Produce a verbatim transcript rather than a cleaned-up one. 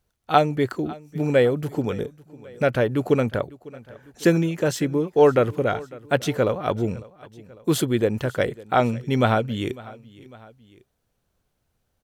आं बेखौ बुंनायाव दुखु मोनो, नाथाय दुखुनांथाव, जोंनि गासैबो अर्डारफोरा आथिखालाव आबुं। उसुबिदानि थाखाय आं निमाहा बियो।